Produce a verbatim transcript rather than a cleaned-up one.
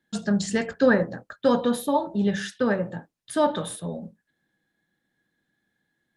множественном числе кто это? Кто-то сон или что это? Цото сон.